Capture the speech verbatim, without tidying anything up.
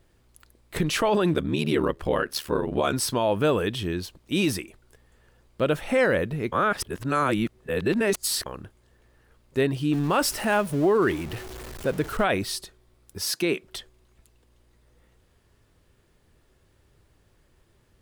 Controlling the media reports for one small village is easy. But if Herod then he must have worried that the Christ escaped.